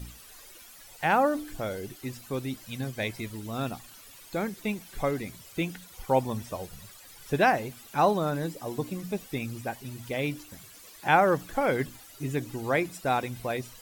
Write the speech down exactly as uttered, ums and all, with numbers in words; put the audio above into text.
Hour of Code is for the innovative learner. Don't think coding, think problem solving. Today, our learners are looking for things that engage them. Hour of Code is a great starting place